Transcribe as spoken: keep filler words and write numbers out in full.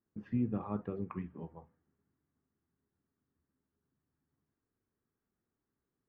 See, the heart doesn't grieve over.